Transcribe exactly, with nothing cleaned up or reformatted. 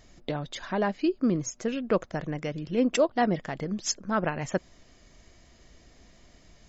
ጉዳዮች ኃላፊ ሚኒስትር ዶክተር ነገሪ ሌንጮ ለአሜሪካ ድምጽ ማብራሪያ ሰጥተዋል።